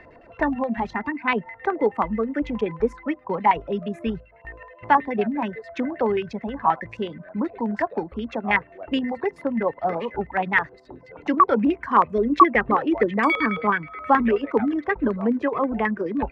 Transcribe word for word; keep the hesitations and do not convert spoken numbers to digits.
trong hôm hai mươi sáu tháng hai trong cuộc phỏng vấn với chương trình This Week của đài A B C. Vào thời điểm này, chúng tôi cho thấy họ thực hiện bước cung cấp vũ khí cho Nga vì mục đích xung đột ở Ukraine. Chúng tôi biết họ vẫn chưa gạt bỏ ý tưởng đó hoàn toàn và Mỹ cũng như các đồng minh châu Âu đang gửi một